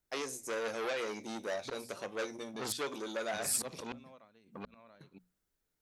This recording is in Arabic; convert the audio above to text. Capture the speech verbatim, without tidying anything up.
عايز هواية جديدة عشان بس تخرجني من بز- الشغل اللي انا عايش بالظبط، الله فيه. ينور عليك، الله ينور عليك.